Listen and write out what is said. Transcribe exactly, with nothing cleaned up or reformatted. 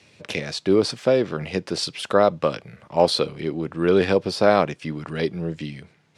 Podcast, do us a favor and hit the subscribe button. Also, it would really help us out if you would rate and review.